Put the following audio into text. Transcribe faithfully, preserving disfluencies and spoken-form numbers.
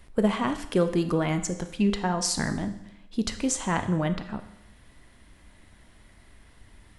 With a half-guilty glance at the futile sermon, he took his hat and went out.